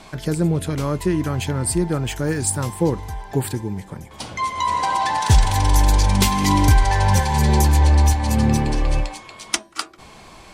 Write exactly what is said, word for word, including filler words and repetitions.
مرکز مطالعات ایرانشناسی دانشگاه استنفورد گفتگو می‌کنیم.